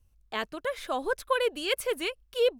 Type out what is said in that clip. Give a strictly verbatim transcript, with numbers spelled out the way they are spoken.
এতটা সহজ করে দিয়েছে যে কি